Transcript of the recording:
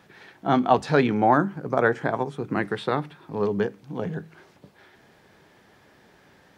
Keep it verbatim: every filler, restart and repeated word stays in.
Um, I'll tell you more about our travels with Microsoft a little bit later.